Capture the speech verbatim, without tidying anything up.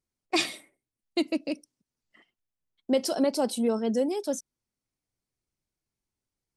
Mais toi, mais toi, tu lui aurais donné, toi?